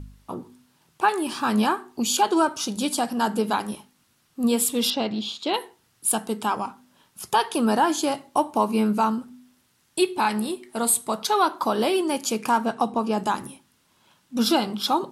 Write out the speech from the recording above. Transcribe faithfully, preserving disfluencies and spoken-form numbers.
Pani Hania usiadła przy dzieciach na dywanie. Nie słyszeliście? Zapytała. W takim razie opowiem wam. I pani rozpoczęła kolejne ciekawe opowiadanie. Brzęczą